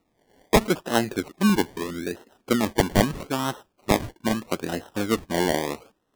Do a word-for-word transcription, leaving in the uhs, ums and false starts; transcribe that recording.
Das ist eigentlich ungewöhnlich, denn aus dem Bronzeglas saugt man vergleichsweise schneller aus.